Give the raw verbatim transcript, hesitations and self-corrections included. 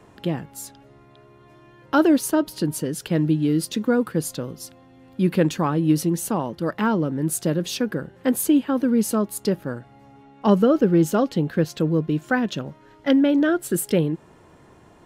gets. Other substances can be used to grow crystals. You can try using salt or alum instead of sugar and see how the results differ. Although the resulting crystal will be fragile and may not sustain